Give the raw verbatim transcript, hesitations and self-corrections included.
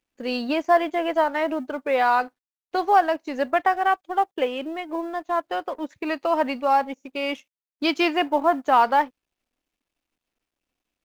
ये सारी जगह जाना है, रुद्रप्रयाग, तो वो अलग चीज़ है। बट अगर आप थोड़ा प्लेन में घूमना चाहते हो तो उसके लिए तो हरिद्वार, ऋषिकेश ये चीज़ें बहुत ज़्यादा